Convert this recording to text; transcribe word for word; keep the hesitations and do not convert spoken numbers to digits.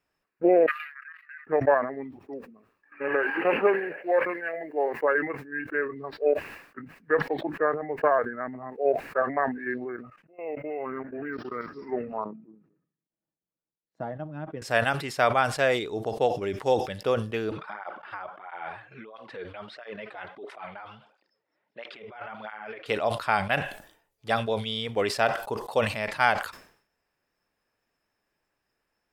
ชาวบ้านมันบุกมานั่นแหละทั้งเรื่องครัวทั้งยังมันก็ใส่มันมีเต็มทางออกเป็นแบบปรากฏการณ์ธรรมชาตินี่นะมันทางออกจากน้ำเองเลยนะโอ้โหยังบ่มีผู้ใดลงมาสายน้ำงาเป็นสายน้ำที่ชาวบ้านใช้อุปโภคบริโภคเป็นต้นดื่มอาบหาปลารวมถึงน้ำใช้ในการปลูกฝังน้ำในเขตบ้านน้ำงาและเขตอ้อมข้างนั้นยังบ่มีบริษัทขุดค้นแร่ธาตุ